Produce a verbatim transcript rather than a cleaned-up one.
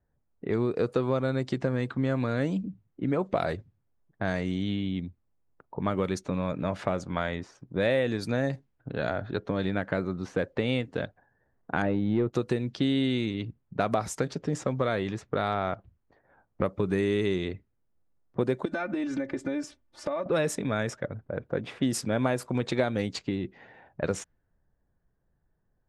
Eu, eu tô morando aqui também com minha mãe e meu pai. Aí, como agora eles estão numa, numa fase mais velhos, né? Já já estão ali na casa dos setenta. Aí eu tô tendo que dar bastante atenção para eles para para poder poder cuidar deles, né? Porque senão eles só adoecem mais, cara. Tá, tá difícil, não é mais como antigamente que era